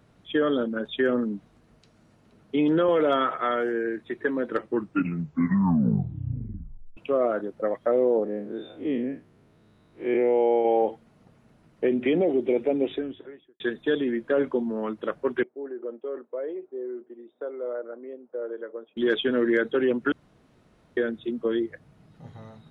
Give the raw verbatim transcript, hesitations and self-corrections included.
La nación ignora al sistema de transporte del interior, usuarios, trabajadores, sí, pero entiendo que tratándose de un servicio esencial y vital como el transporte público en todo el país, debe utilizar la herramienta de la conciliación obligatoria en pleno. Quedan cinco días. Ajá.